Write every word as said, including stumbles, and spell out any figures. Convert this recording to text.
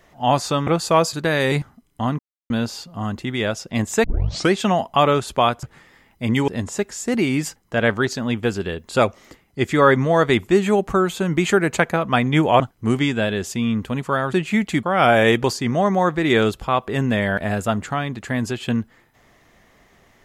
awesome auto sauce today on Christmas on T B S, and six sensational auto spots and you in six cities that I've recently visited. So if you are more of a visual person, be sure to check out my new auto movie that is seen twenty-four hours on YouTube. Right, we'll see more and more videos pop in there as I'm trying to transition